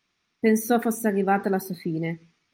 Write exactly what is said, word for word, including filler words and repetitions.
Pensò fosse arrivata la sua fine.